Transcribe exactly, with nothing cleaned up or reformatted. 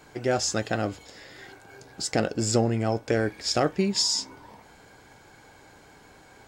I guess, and I kind of was kind of zoning out there. Star piece?